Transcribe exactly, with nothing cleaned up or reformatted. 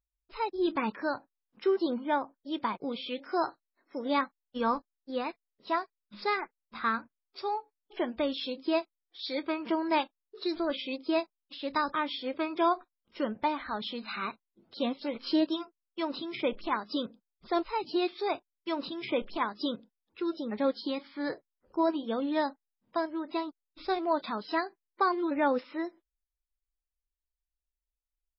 菜一百克，猪颈肉一百五十克。辅料：油、盐、姜、蒜、糖、葱。准备时间十分钟内，制作时间十到二十分钟。准备好食材，甜笋切丁，用清水漂净；酸菜切碎，用清水漂净；猪颈肉切丝。锅里油热，放入姜、蒜末炒香，放入肉丝。